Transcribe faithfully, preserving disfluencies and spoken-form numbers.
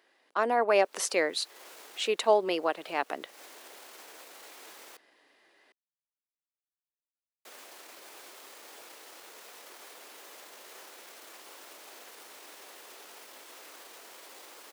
On our way up the stairs, she told me what had happened.